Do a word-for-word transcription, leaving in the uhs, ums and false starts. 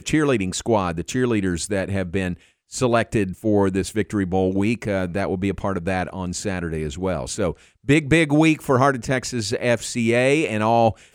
cheerleading squad, the cheerleaders that have been selected for this Victory Bowl week. Uh, that will be a part of that on Saturday as well. So big, big week for Heart of Texas F C A and all